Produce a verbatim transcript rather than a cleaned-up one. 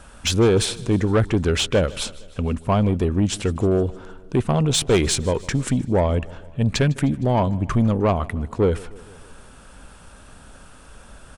To this, they directed their steps, and when finally they reached their goal, they found a space about two feet wide and ten feet long between the rock and the cliff.